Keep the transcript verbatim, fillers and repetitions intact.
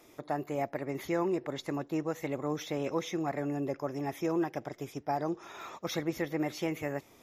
importante a prevención e por este motivo celebrouse hoxe unha reunión de coordinación na que participaron os servizos de emerxencia das